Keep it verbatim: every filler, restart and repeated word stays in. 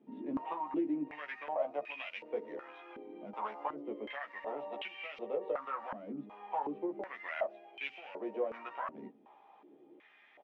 include leading political and diplomatic figures. At the request of photographers, the two presidents and their wives posed for photographs before rejoining the party.